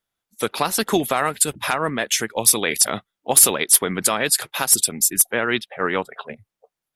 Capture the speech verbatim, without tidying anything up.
The classical varactor parametric oscillator oscillates when the diode's capacitance is varied periodically.